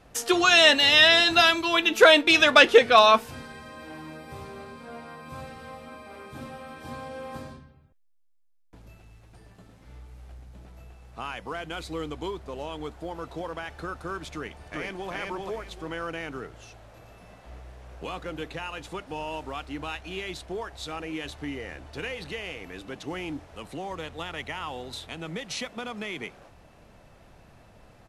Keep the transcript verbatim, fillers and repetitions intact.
to win, and I'm going to try and be there by kickoff. Hi, Brad Nessler in the booth, along with former quarterback Kirk Herbstreit, and we'll have and reports we'll... from Aaron Andrews. Welcome to college football, brought to you by E A Sports on E S P N. Today's game is between the Florida Atlantic Owls and the Midshipmen of Navy.